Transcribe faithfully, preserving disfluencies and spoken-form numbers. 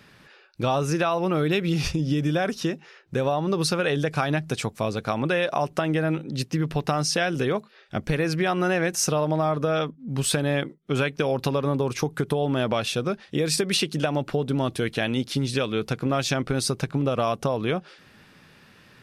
Gazi ile Alban'ı öyle bir yediler ki devamında bu sefer elde kaynak da çok fazla kalmadı. E, alttan gelen ciddi bir potansiyel de yok. Yani Perez bir yandan evet sıralamalarda bu sene özellikle ortalarına doğru çok kötü olmaya başladı. Yarışta bir şekilde ama podyuma atıyor kendini, ikinciliği alıyor. Takımlar şampiyonası takımı da rahata alıyor.